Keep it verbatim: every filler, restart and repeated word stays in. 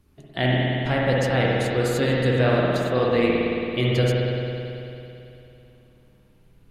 and paper tapes were soon developed for the industry.